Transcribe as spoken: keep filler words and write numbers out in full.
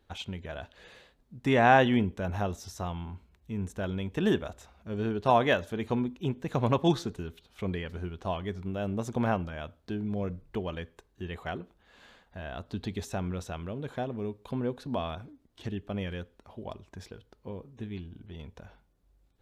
snyggare. Det är ju inte en hälsosam inställning till livet överhuvudtaget. För det kommer inte komma något positivt från det överhuvudtaget. Utan det enda som kommer hända är att du mår dåligt i dig själv. Att du tycker sämre och sämre om dig själv. Och då kommer det också bara krypa ner i ett hål till slut. Och det vill vi inte.